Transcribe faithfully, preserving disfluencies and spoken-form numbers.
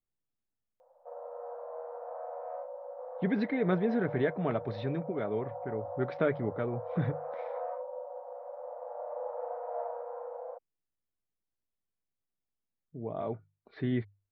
Yo pensé que más bien se refería como a la posición de un jugador, pero veo que estaba equivocado. Wow. Sí,